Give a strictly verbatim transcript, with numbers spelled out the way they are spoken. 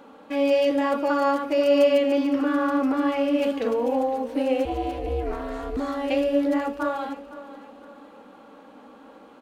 Elava feli mama e dove, elava